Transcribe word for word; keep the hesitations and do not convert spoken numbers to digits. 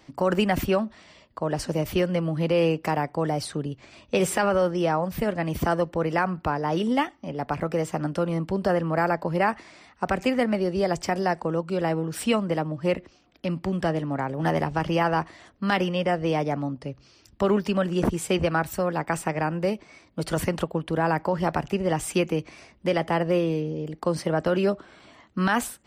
coordinación con la Asociación de Mujeres Caracola Esuri. El sábado día once, organizado por el AMPA La Isla, en la parroquia de San Antonio en Punta del Moral, acogerá a partir del mediodía la charla coloquio La evolución de la mujer en Punta del Moral, una de las barriadas marineras de Ayamonte. Por último, el dieciséis de marzo, la Casa Grande, nuestro centro cultural, acoge a partir de las siete de la tarde el Conservatorio Más